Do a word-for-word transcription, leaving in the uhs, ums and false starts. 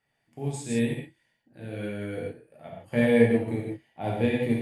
posé euh, après donc avec